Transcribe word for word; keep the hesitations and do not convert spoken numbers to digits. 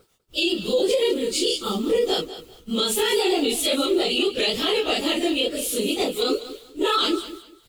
ఈ భోజనం రుచి అమృతం. మసాలాల మిశ్రమం మరియు ప్రధాన పదార్థం యొక్క సున్నితత్వం నా